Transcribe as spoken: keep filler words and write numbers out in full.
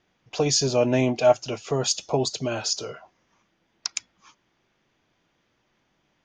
Places are named after the first postmaster.